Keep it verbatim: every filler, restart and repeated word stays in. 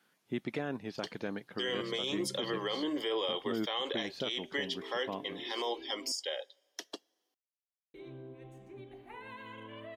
He began his academic career The remains of a Roman villa were found at Gadebridge Park in Hemel Hempstead.